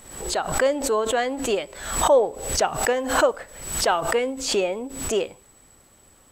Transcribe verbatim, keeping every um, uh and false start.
脚跟左转点，后脚跟 hook， 脚跟前点。